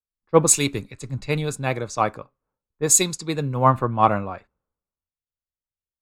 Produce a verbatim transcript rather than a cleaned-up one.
Trouble sleeping, it's a continuous negative cycle. This seems to be the norm for modern life.